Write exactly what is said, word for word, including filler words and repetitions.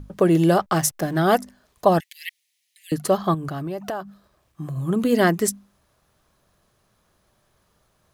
पडिल्लो आसतनाच कॉर्पोरेट दिवाळेचो हंगाम येता म्हूण भिरांत दिसता.